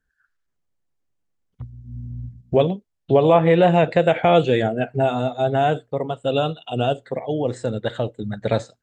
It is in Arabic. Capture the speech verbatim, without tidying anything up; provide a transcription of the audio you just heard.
والله والله لها كذا حاجة. يعني احنا، انا اذكر مثلا، انا اذكر اول سنة دخلت المدرسة